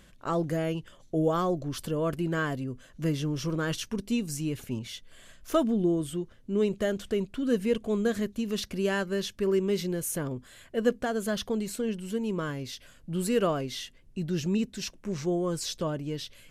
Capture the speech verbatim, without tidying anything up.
Alguém ou algo extraordinário, vejam os jornais desportivos e afins. Fabuloso, no entanto, tem tudo a ver com narrativas criadas pela imaginação, adaptadas às condições dos animais, dos heróis e dos mitos que povoam as histórias